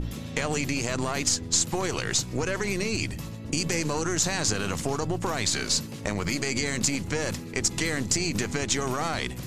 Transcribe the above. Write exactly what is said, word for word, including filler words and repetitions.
L E D headlights, spoilers, whatever you need. eBay Motors has it at affordable prices. And with eBay Guaranteed Fit, it's guaranteed to fit your ride.